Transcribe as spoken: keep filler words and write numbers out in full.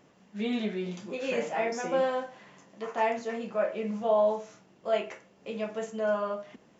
really really good friend, he is I remember the times when he got involved like in your personal